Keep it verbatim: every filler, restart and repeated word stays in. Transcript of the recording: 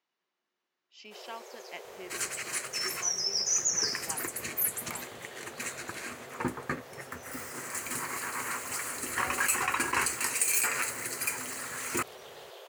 She shouted at him, demanding to comply.